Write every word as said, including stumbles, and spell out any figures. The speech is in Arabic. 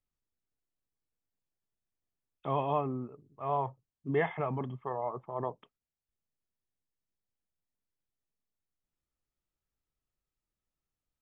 اه اه ال- اه بيحرق برضو سعرا- سعرات.